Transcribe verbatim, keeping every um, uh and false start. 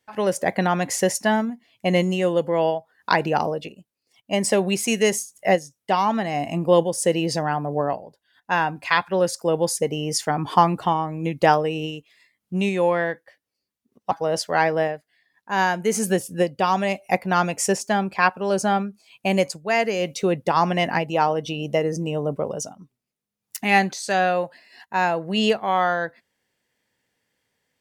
capitalist economic system and a neoliberal ideology. And so we see this as dominant in global cities around the world. Um, capitalist global cities from Hong Kong, New Delhi, New York, Los Angeles, where I live. Um, this is the, the dominant economic system, capitalism, and it's wedded to a dominant ideology that is neoliberalism. And so uh, we are